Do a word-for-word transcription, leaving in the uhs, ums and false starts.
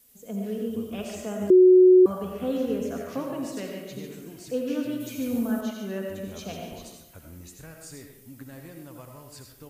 and really the external behaviors of coping strategies, it will be too much work to change.